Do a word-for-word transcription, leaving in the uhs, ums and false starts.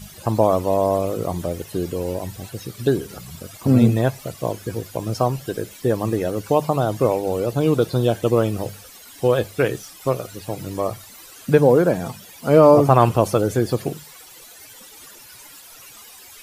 kan bara vara, han behöver tid att anpassa sig till bilen. Han behöver komma mm. in i F F och alltihopa. Men samtidigt, det man lever på att han är bra var ju att han gjorde ett sån jäkla bra inhopp på ett race förra säsongen bara. Det var ju det, ja. Jag... Att han anpassade sig så fort.